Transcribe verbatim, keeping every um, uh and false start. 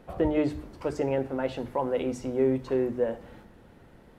Often used for sending information from the E C U to the